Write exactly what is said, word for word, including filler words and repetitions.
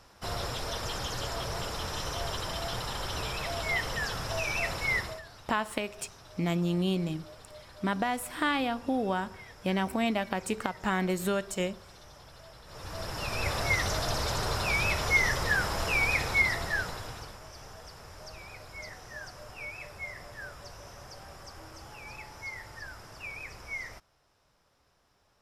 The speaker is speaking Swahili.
Perfect na nyingine. Mabasi haya huwa yanakwenda katika pande zote